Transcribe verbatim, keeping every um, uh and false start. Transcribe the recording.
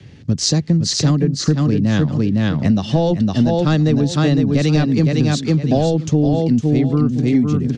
But seconds counted triply now, now, and the halt and the, and the time they would spend getting up, getting up, all told in favor of the fugitive.